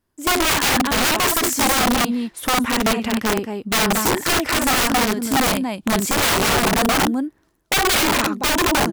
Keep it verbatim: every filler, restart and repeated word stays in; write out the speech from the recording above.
जेब्ला आं माबा सिगांनि समफारिनि थाखाय बांसिन आय खाजोना होनो थिननाय मोनसे लाइजाम मोनदोंमोन, अब्ला आं बावदोंमोन।